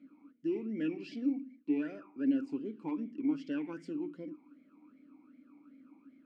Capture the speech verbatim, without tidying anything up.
den Menschen, der, wenn er zurückkommt, immer stärker zurückkommt,